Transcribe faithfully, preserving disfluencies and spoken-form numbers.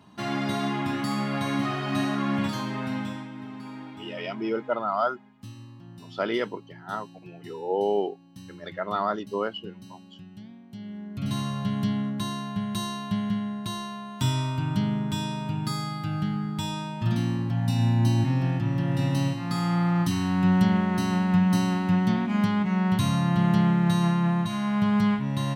Y ya habían vivido el carnaval, no salía porque, ah, como yo, primer carnaval y todo eso, entonces.